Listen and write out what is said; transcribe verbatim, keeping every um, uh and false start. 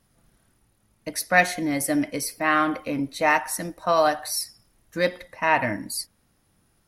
Expressionism is found in Jackson Pollock's drip patterns.